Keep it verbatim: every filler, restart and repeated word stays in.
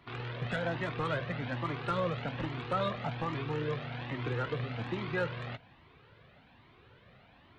Muchas gracias a toda la gente que se ha conectado, a los que han preguntado, a todos los que hemos ido entregando sus noticias.